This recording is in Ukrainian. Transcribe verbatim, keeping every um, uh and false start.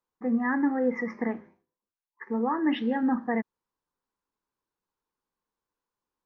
Дем'янової сестри. Словами ж Євнух переконав